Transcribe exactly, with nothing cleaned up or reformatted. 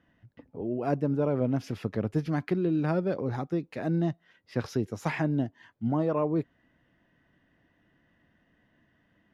وآدم درايفر نفس الفكرة، تجمع كل هذا وتعطيك كأنه شخصيته. صح أنه ما يراويك